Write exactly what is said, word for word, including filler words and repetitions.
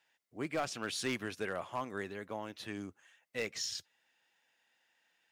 We got some receivers that are hungry. They're going to expect